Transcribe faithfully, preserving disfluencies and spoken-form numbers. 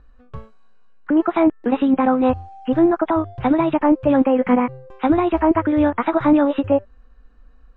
久美子さん、嬉しいんだろうね。自分のことを、侍ジャパンって呼んでいるから、侍ジャパンが来るよ、朝ごはん用意して。